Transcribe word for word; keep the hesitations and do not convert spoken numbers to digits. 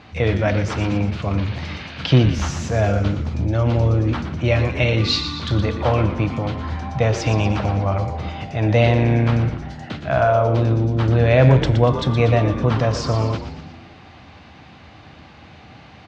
everybody singing, from kids, um, normal young age to the old people. They're singing Kongwaru. And then uh, we, we were able to work together and put that song